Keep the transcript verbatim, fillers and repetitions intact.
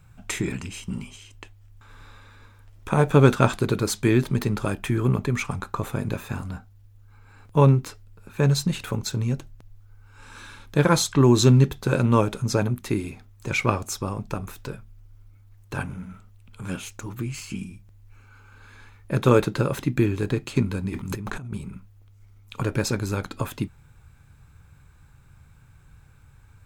Natürlich nicht. Piper betrachtete das Bild mit den drei Türen und dem Schrankkoffer in der Ferne. Und wenn es nicht funktioniert? Der Rastlose nippte erneut an seinem Tee, der schwarz war und dampfte. Dann wirst du wie sie. Er deutete auf die Bilder der Kinder neben dem Kamin. Oder besser gesagt auf die